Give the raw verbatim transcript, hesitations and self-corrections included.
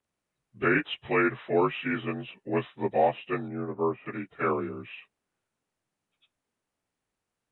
Bates played four seasons with the Boston University Terriers.